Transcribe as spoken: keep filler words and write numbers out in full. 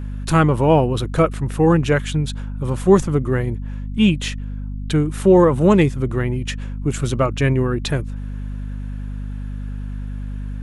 Time of all was a cut from four injections of a fourth of a grain each to four of one-eighth of a grain each, which was about January tenth.